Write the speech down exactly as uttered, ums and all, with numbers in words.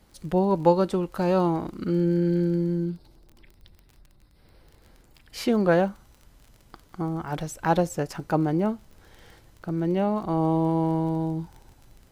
뭐, 뭐가 좋을까요? 음, 쉬운가요? 어, 알았, 알았어요. 잠깐만요. 잠깐만요. 어,